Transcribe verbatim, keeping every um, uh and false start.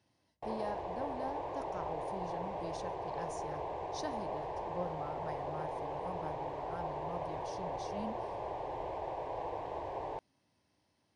هي دولة تقع في جنوب شرق آسيا. شهدت بورما ميانمار في نوفمبر من العام الماضي عشرين عشرين